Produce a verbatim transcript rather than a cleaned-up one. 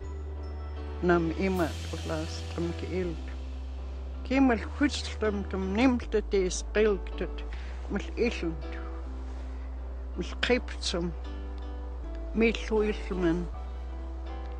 nam imat ulas tam kiild. Kimal hustum tam nimte des bildet mal ilund. Mal kipsum mil huilmen